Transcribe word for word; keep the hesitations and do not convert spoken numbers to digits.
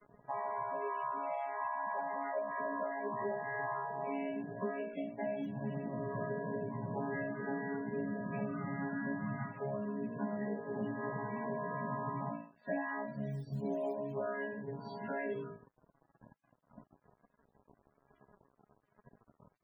Straight.